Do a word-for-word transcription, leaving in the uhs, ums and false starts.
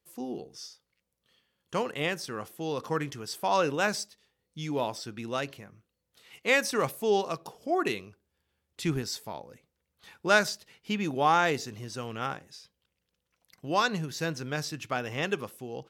fools. Don't answer a fool according to his folly, lest you also be like him. Answer a fool according to his folly, lest he be wise in his own eyes. One who sends a message by the hand of a fool